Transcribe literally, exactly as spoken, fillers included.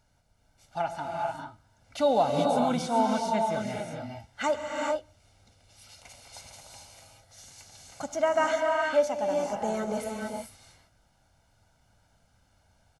ファラさん、今日は見積書をお持ちですよね。はいはい。こちらが弊社からのご提案です。